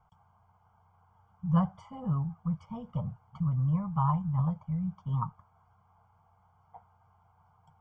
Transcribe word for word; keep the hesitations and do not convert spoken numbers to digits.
The two were taken to a nearby military camp.